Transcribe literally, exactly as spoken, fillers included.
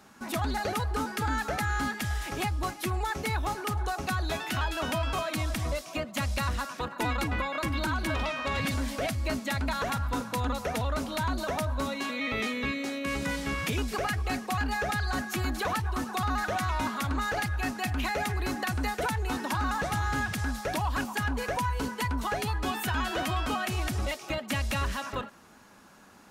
चले लो दुपट्टा एगो चुमा दे होलू तो गाल खाल हो गइल एक जगह पर करत करत लाल हो गइल एक जगह पर करत करत लाल हो गइल एक बाटे करे वाला चीज हो तू कर हमारा के देखे उंगली दते धनी धर तोहर शादी कोई देखो एगो साल हो गइल एक जगह पर